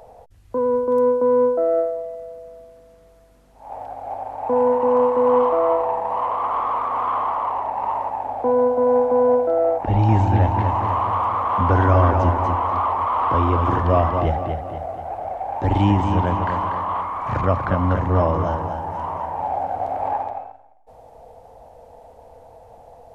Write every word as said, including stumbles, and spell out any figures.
Призрак бродит по Европе, призрак рок-н-ролла.